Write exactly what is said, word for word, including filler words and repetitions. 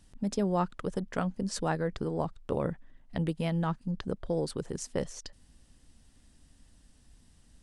Mitya walked with a drunken swagger to the locked door and began knocking to the poles with his fist.